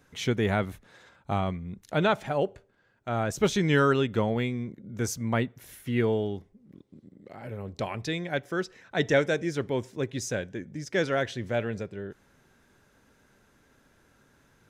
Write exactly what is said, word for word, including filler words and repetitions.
Should they have um, enough help, uh, especially in the early going, this might feel, I don't know, daunting at first. I doubt that. These are both, like you said, th- these guys are actually veterans at their